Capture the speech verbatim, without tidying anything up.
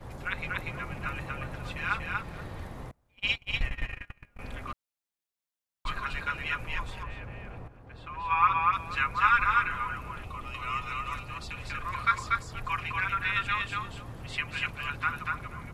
trágicos, lamentables de la sociedad. Y el concejal de Viamos empezó a llamar al coordinador de los de Rojas y coordinaron ellos, y siempre siempre al tanto,